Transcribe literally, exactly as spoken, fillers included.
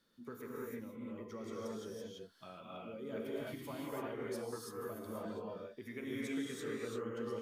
perfect, you know, it draws your attention. Uh, yeah, if you keep flying right now, it's perfect. If you're going to use crickets or